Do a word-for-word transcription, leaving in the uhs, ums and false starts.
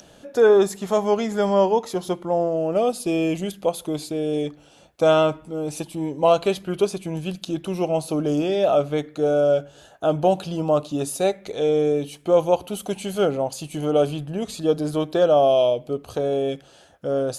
Euh, ce qui favorise le Maroc sur ce plan-là, c'est juste parce que c'est t'as un- euh, c'est une Marrakech plutôt, c'est une ville qui est toujours ensoleillée avec euh, un bon climat qui est sec et tu peux avoir tout ce que tu veux. Genre si tu veux la vie de luxe, il y a des hôtels à, à peu près euh,